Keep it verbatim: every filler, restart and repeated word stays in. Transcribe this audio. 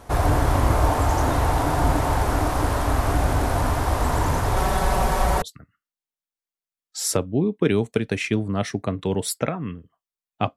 С собой Упырев притащил в нашу контору странную,